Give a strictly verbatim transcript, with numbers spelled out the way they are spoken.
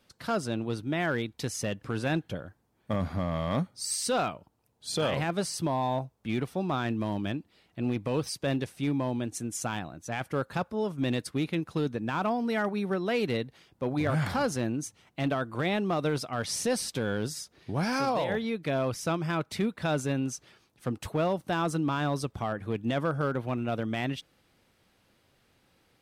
cousin was married to said presenter. Uh-huh. So, so, I have a small, beautiful mind moment, and we both spend a few moments in silence. After a couple of minutes, we conclude that not only are we related, but we wow. are cousins, and our grandmothers are sisters. Wow. So there you go. Somehow two cousins from twelve thousand miles apart who had never heard of one another managed